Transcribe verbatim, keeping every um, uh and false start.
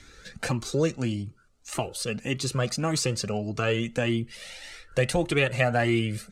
completely false. It, it just makes no sense at all. They they they talked about how they've